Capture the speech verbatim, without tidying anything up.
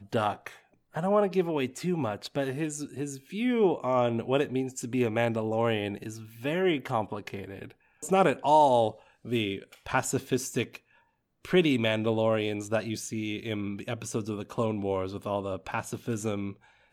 Duck. I don't want to give away too much, but his his view on what it means to be a Mandalorian is very complicated. It's not at all the pacifistic, pretty Mandalorians that you see in the episodes of the Clone Wars with all the pacifism